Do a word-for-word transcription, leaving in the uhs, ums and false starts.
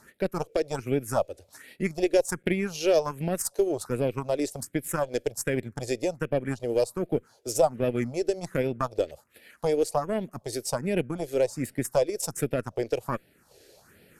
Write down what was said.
которых поддерживает Запад. Их делегация приезжала в Москву, сказал журналистам специальный представитель президента по Ближнему Востоку, замглавы МИДа Михаил Богданов. По его словам, оппозиционеры были в российской столице, цитата по Интерфаксу,